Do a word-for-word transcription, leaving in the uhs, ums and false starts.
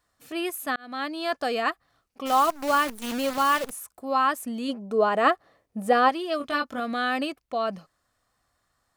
Referee सामान्यतया club वा जिम्मेवार स्क्वास लिगद्वारा जारी एउटा प्रमाणित पद हो।